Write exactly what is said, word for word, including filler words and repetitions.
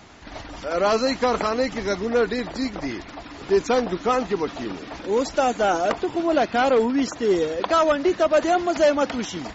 راځئ کارخانه کې غږونه ډېر ټیک دي، د څنګ دکان کې به کښېنو. استاده ته خو مو له کاره وویستې، ګاونډي ته به دې هم مزاحمت وشي.